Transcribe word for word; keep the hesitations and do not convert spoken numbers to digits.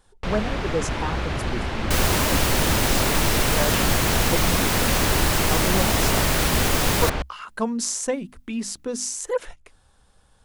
Whenever this happens with you, for Occam's sake, be specific.